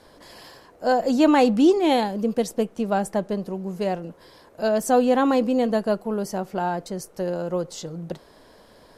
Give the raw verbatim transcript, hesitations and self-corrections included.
E mai bine din perspectiva asta pentru guvern? Sau era mai bine dacă acolo se afla acest Rothschild?